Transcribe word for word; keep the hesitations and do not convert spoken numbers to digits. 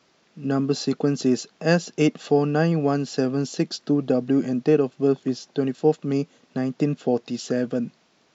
Number Sequence is S eight four nine one seven six two W and date of birth is twenty fourth May nineteen forty seven